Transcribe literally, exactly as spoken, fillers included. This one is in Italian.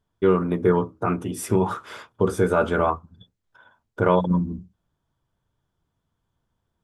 Io ne bevo tantissimo, forse esagero anche, però